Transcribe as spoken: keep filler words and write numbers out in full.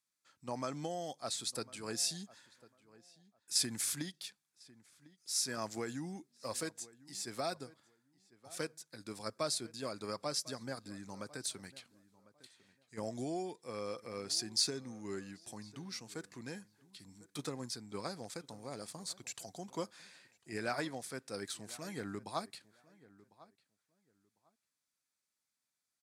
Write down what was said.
Normalement, à ce stade du récit, c'est une flic, c'est un voyou, en fait, il s'évade. En fait, elle devrait pas se dire, elle devrait pas se dire merde, il est dans ma tête ce mec. Et en gros, euh, euh, c'est une scène où euh, il prend une douche en fait, Clooney, qui est une, totalement une scène de rêve en fait, en vrai à la fin, ce que tu te rends compte quoi. Et elle arrive en fait avec son flingue, elle le braque.